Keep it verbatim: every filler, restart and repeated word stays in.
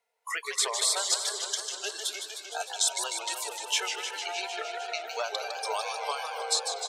Crickets are sensitive to humidity and display different chirping behavior in wet and dry environments.